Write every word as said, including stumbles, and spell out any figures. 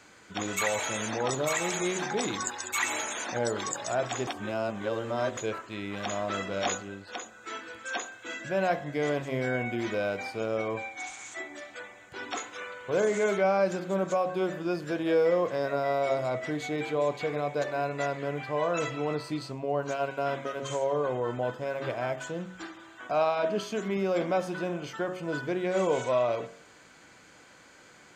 Do the boss anymore, we don't need these bees. There we go. I have to get the nine Miller nine fifty and honor badges. Then I can go in here and do that, so... Well, there you go, guys. That's going to about do it for this video, and uh, I appreciate you all checking out that ninety-nine Minotaur. And if you want to see some more ninety-nine Minotaur or Multanica action, uh, just shoot me like a message in the description of this video of... Uh,